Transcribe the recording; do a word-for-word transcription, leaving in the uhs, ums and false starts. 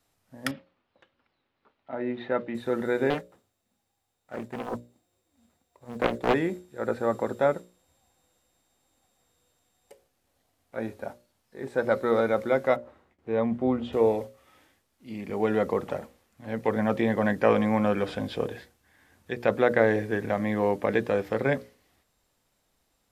¿eh? Ahí ya pisó el relé, ahí tenemos contacto ahí y ahora se va a cortar. Ahí está, esa es la prueba de la placa, le da un pulso y lo vuelve a cortar, ¿eh? Porque no tiene conectado ninguno de los sensores. Esta placa es del amigo Paleta de Ferré.